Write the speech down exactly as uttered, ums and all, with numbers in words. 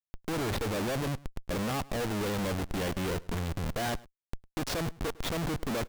Order says, I love him, but I'm not all the way in love with the idea of bringing him back. With some, some good production